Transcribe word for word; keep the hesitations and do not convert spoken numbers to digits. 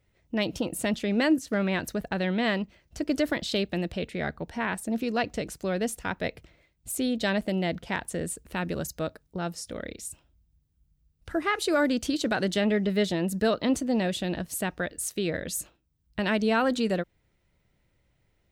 nineteenth century men's romance with other men took a different shape in the patriarchal past, and if you'd like to explore this topic, see Jonathan Ned Katz's fabulous book, Love Stories. Perhaps you already teach about the gender divisions built into the notion of separate spheres, an ideology that